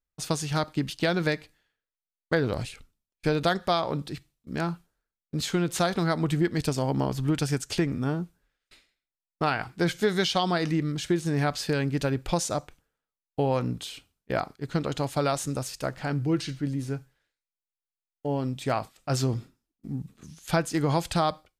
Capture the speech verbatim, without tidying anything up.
Das, was ich habe, gebe ich gerne weg. Meldet euch. Ich werde dankbar und ich, ja, wenn ich schöne Zeichnung habe, motiviert mich das auch immer. So blöd das jetzt klingt, ne? Naja, wir, wir schauen mal, ihr Lieben. Spätestens in den Herbstferien geht da die Post ab. Und ja, ihr könnt euch darauf verlassen, dass ich da keinen Bullshit release. Und ja, also, falls ihr gehofft habt,